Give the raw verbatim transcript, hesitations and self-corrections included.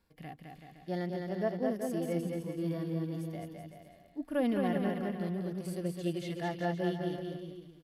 jelentette be Alexei védelmi miniszter. Ukrajna már megkapta a nyugati szövetségesek által beígért